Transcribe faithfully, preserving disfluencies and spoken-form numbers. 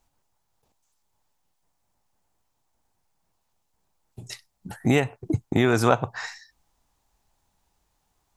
Yeah, you as well.